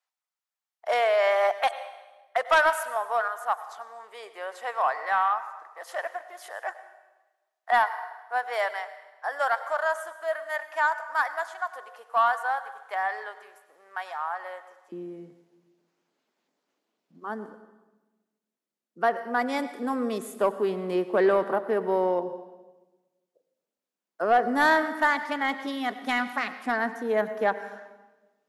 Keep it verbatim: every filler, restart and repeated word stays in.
E, e, e poi Massimo, boh, non so, facciamo un video, c'hai voglia? Per piacere, per piacere. Eh, va bene. Allora, corro al supermercato. Ma il macinato di che cosa? Di vitello, di maiale, di... di... Ma... Ma niente, non misto, quindi, quello proprio boh... Non faccio la tirchia, non faccio la tirchia.